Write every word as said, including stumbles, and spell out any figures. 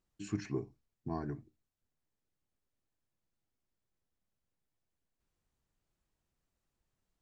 suçlu malum.